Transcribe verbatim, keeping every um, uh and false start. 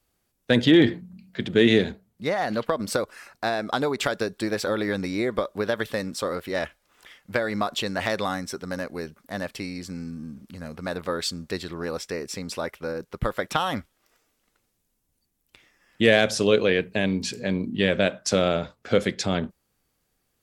Thank you. Good to be here. Yeah, no problem. So um, I know we tried to do this earlier in the year, but with everything sort of, yeah, very much in the headlines at the minute with N F Ts and, you know, the metaverse and digital real estate, it seems like the, the perfect time. Yeah, absolutely. And, and yeah, that uh, perfect time